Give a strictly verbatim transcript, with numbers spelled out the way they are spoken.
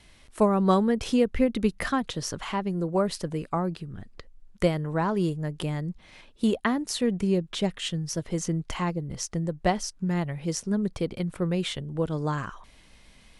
For a moment he appeared to be conscious of having the worst of the argument. Then, rallying again, he answered the objections of his antagonist in the best manner his limited information would allow.